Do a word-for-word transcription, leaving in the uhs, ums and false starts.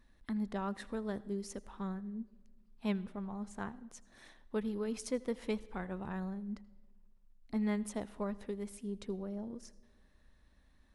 and the dogs were let loose upon him from all sides. But he wasted the fifth part of Ireland, and then set forth through the sea to Wales.